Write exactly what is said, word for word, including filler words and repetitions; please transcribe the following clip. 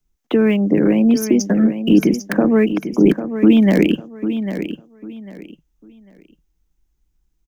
During the rainy season, it is covered with greenery.